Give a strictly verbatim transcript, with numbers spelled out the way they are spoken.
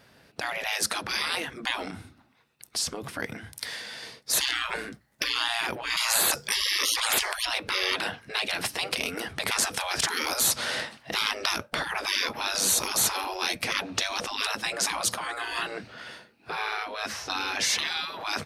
thirty days go by, boom, smoke-free. So, uh, with some really bad negative thinking because of the withdrawals, and uh, part of that was also, like, had to do with a lot of things that was going on uh, with the uh, show, with